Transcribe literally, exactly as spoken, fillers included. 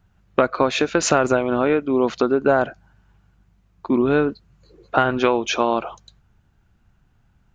و کاشف سرزمین‌های دورافتاده در گروه پنجاه و چهار